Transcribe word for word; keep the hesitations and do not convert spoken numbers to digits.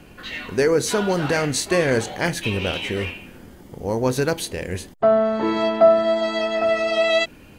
There was someone downstairs asking about you. Or was it upstairs?